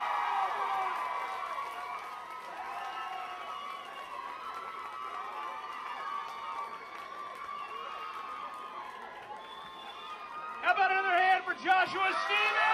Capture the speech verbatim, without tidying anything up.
How about another hand for Joshua Stevens?